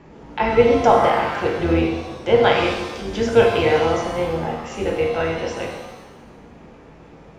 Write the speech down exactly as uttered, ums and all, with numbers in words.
I really thought that I could do it. Then like you just go to A levels and then you like see the paper, you're just like